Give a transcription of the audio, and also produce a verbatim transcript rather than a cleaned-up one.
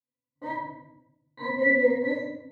Pak, ada di atas.